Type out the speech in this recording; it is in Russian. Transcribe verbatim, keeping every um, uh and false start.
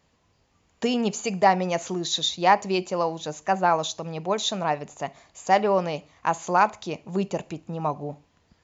ты не всегда меня слышишь. Я ответила уже, сказала, что мне больше нравится соленый, а сладкий вытерпеть не могу.